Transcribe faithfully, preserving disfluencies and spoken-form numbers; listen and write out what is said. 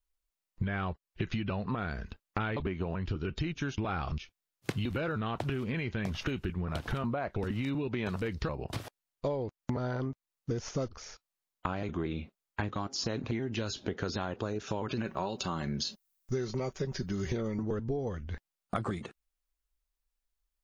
Now, if you don't mind, I'll be going to the teacher's lounge. You better not do anything stupid when I come back or you will be in big trouble. Oh, man, this sucks. I agree. I got sent here just because I play Fortnite at all times. There's nothing to do here and we're bored. Agreed.